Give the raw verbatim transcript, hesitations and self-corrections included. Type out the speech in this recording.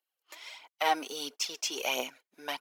M E T T A, Metta.